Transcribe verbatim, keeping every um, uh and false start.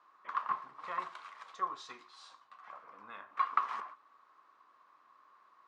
Okay, two receipts, shove it in there.